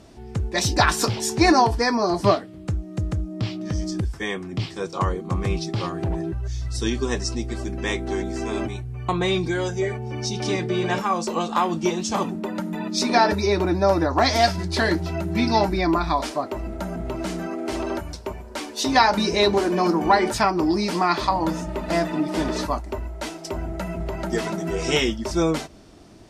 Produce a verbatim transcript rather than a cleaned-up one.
that she got some skin off that motherfucker. To the family, because alright, my main chick already met her. So you gonna have to sneak in through the back door, you feel me? My main girl here, she can't be in the house or else I would get in trouble. She gotta be able to know that right after the church, we gonna be in my house fucking. She gotta be able to know the right time to leave my house after we finish fucking. Give a nigga head, you feel me?